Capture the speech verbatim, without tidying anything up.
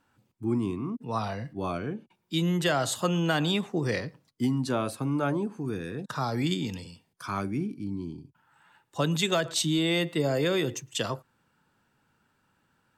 문인 왈, 왈 인자 선난이 후회 인자 선난이 후회 가위이니 가위이니 번지가 지혜에 대하여 여쭙자